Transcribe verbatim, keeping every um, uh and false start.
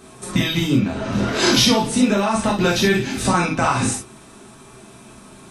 de lină și obțin de la asta plăceri fantastice.